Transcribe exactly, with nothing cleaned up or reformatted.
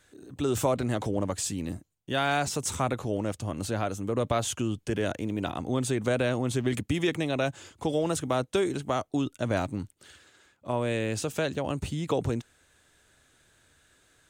blevet for den her coronavaccine. Jeg er så træt af corona efterhånden, så jeg har det sådan, vil du bare skyde det der ind i min arm, uanset hvad det er, uanset hvilke bivirkninger der er. Corona skal bare dø, det skal bare ud af verden. Og øh, så faldt jeg over en pige i går på en